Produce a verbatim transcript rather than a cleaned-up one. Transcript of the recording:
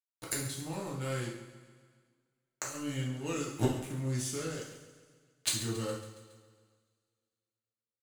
And tomorrow night, I mean, what, what can we say? To go back